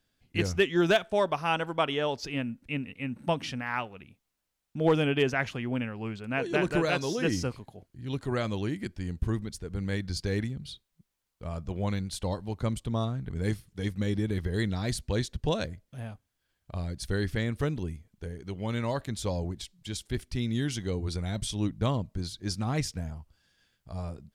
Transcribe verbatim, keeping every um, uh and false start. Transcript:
It's yeah. that you're that far behind everybody else in in, in functionality more than it is actually you're winning or losing. That, well, you that, look that, around that's, the league. That's cyclical. You look around the league at the improvements that have been made to stadiums. Uh, the one in Starkville comes to mind. I mean, they've they've made it a very nice place to play. Yeah, uh, it's very fan friendly. The the one in Arkansas, which just fifteen years ago was an absolute dump, is is nice now. Uh,